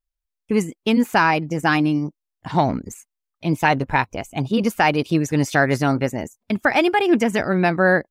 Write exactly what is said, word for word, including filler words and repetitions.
he was inside designing homes inside the practice. And he decided he was going to start his own business. And for anybody who doesn't remember